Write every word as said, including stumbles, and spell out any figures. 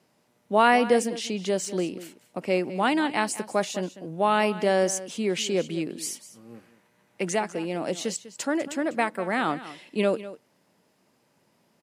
Why doesn't she just leave? Okay, why not ask the question, why does he or she abuse? Exactly, you know, it's just turn it turn it back around. You know,